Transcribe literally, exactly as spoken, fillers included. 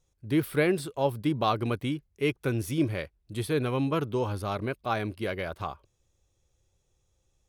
The friends of the Bagmati ایک تنظیم ہے جسے نومبر دو ہزار میں قائم کیا گیا تھا۔